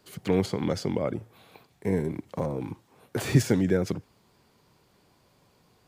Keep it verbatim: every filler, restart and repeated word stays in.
for throwing something at somebody. And um, they sent me down to the